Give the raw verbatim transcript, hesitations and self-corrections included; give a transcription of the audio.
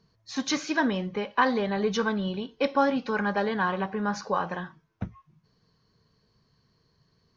Successivamente allena le giovanili e poi ritorna ad allenare la prima squadra.